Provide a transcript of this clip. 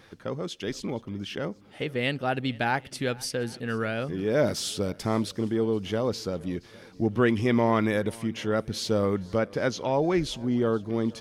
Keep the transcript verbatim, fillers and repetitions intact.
The co-host, Jason, welcome to the show. Hey, Van. Glad to be back. Two episodes in a row. Yes. Uh, Tom's going to be a little jealous of you. We'll bring him on at a future episode. But as always, we are going to